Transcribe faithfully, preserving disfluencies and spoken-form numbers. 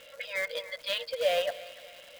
appeared in the day-to-day